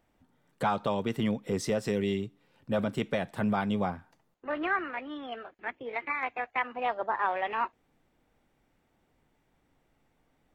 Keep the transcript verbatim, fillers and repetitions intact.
กล่าวต่อวิทยุเอเชียเสรีในวันที่แปดธันวาคมนี้ว่าบ่ยอมอันนี้มาตีราคาเจ้าจำเขาเจ้าก็บ่เอาแล้วเนาะ